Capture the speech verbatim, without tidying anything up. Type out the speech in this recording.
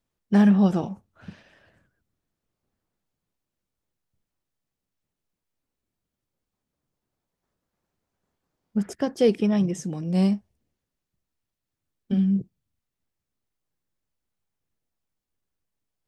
なるほど。ぶつかっちゃいけないんですもんね。うん。